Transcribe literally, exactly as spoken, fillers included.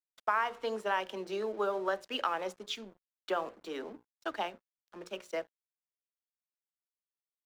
five things that I can do. Well, let's be honest, that you don't do. It's okay. I'm going to take a sip.